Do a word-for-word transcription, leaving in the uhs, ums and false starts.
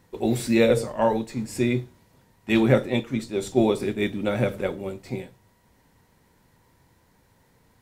O C S or R O T C, they would have to increase their scores if they do not have that one ten.